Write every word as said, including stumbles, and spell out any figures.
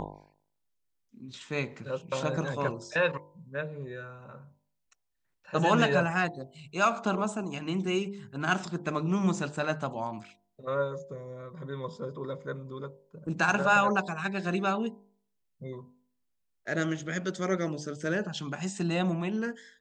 مش يا فاكر، اسطى، مش فاكر انا كان في خالص. دماغي دماغي آه، طب تحس اقول لك ان على حاجه، ايه اكتر مثلا يعني انت ايه، انا عارفك انت مجنون مسلسلات ابو عمرو. اه يا اسطى، أنا بحب المسلسلات والافلام دولت. انت عارف ده بقى، اقول لك على حاجه غريبه قوي. انا مش بحب اتفرج على مسلسلات عشان بحس ان هي ممله،